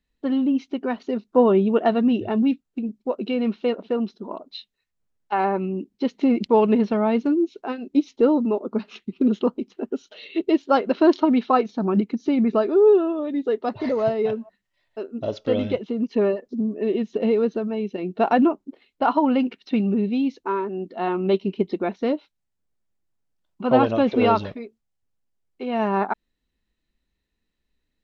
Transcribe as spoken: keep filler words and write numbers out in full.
the least aggressive boy you will ever meet, and we've been getting him fil films to watch, um, just to broaden his horizons, and he's still not aggressive in the slightest. It's like the first time he fights someone, you can see him, he's like, oh, and he's like backing away, and, and That's then he brilliant. gets into it. and It's it was amazing. But I'm not that whole link between movies and um, making kids aggressive. But then I Probably not suppose we true, are, is it? cre- yeah.